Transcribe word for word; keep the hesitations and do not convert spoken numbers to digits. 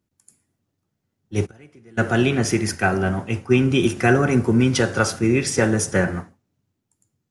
Le pareti della pallina si riscaldano e quindi il calore incomincia a trasferirsi all'esterno.